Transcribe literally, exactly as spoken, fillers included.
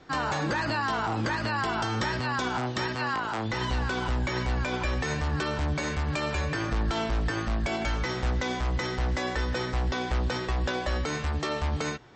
Raga, raga, raga, raga,